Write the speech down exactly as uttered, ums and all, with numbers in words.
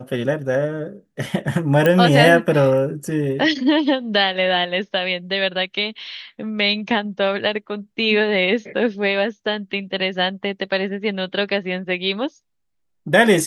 Pero la verdad, muero en O mi sea, idea, pero sí. dale, dale, está bien. De verdad que me encantó hablar contigo de esto. Fue bastante interesante. ¿Te parece si en otra ocasión seguimos? Dale,